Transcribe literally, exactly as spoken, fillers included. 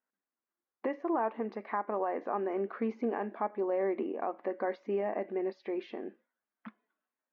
This allowed him to capitalize on the increasing unpopularity of the Garcia administration.